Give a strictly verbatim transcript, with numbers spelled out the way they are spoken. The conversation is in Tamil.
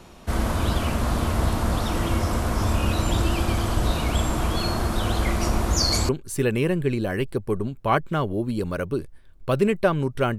சில நேரங்களில் அழைக்கப்படும் பாட்னா ஓவிய மரபு பதினெட்டாம் நூற்றாண்டின்